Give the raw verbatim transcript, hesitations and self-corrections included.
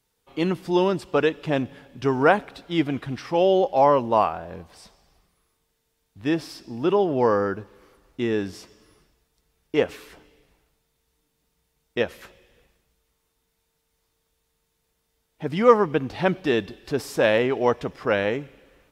influence, but it can direct, even control our lives. This little word is if. If. Have you ever been tempted to say or to pray,